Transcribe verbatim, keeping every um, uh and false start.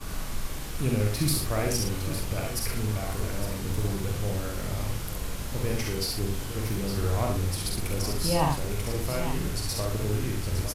you know, too surprising that that's coming back around with a little bit more um, of interest with, with the younger audience, just because it's yeah. twenty, twenty-five yeah. years. It's hard to believe.